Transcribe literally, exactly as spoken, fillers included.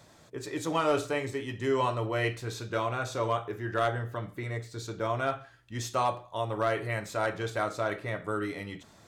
It's it's one of those things that you do on the way to Sedona. So if you're driving from Phoenix to Sedona, you stop on the right-hand side just outside of Camp Verde and you